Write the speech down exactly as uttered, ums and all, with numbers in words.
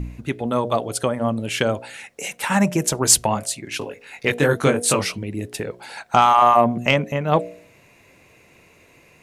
people know about what's going on in the show, it kind of gets a response usually if they're good at social media too. Um, and and I'll